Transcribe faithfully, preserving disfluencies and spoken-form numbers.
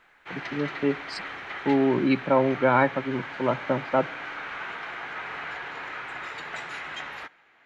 Precisa ser, tipo, ir pra um lugar e fazer musculação, sabe?